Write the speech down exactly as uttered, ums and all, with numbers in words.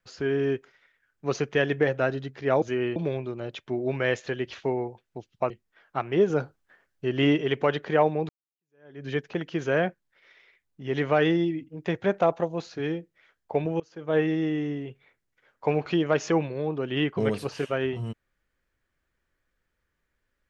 você, você ter a liberdade de criar o mundo, né? Tipo, o mestre ali que for, for fazer a mesa, ele, ele pode criar o mundo ali do jeito que ele quiser e ele vai interpretar para você como você vai, como que vai ser o mundo ali, como é que você vai,